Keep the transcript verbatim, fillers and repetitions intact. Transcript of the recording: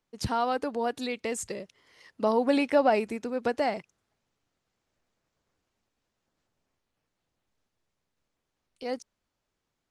छावा तो बहुत लेटेस्ट है। बाहुबली कब आई थी तुम्हें पता है? यार